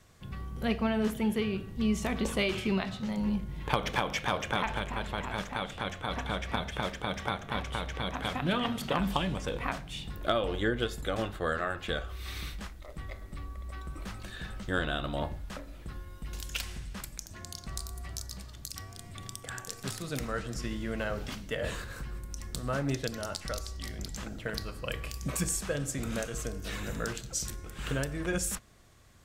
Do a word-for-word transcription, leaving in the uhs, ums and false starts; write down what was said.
Like one of those things that you, you start to say too much and then you... Pouch, pouch, pouch, pouch, pouch, pouch, pouch, pouch, pouch, pouch, pouch, pouch, pouch, pouch, pouch, pouch, pouch, pouch, pouch, pouch. No, I'm I'm fine with it. Pouch. Oh, you're just going for it, aren't you? You're an animal. God, if this was an emergency, you and I would be dead. Remind me to not trust you in, in terms of like dispensing medicines in an emergency. Can I do this?